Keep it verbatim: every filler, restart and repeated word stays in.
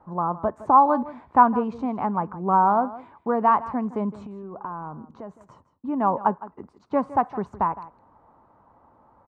love, but solid foundation and like love, where that turns into um, just, you know, a, just such respect.